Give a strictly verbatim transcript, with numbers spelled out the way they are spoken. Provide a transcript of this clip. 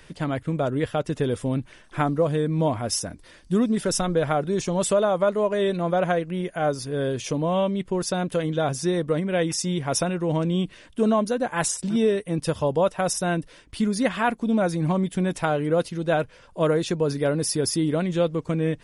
همکنون بر روی خط تلفن همراه ما هستند. درود میفرستم به هر دوی شما. سوال اول رو آقای نامور حقیقی از شما میپرسم. تا این لحظه ابراهیم رئیسی، حسن روحانی دو نامزد اصلی انتخابات هستند. پیروزی هر کدوم از اینها میتونه تغییراتی رو در آرایش بازیگران سیاسی ایران ایجاد بکنه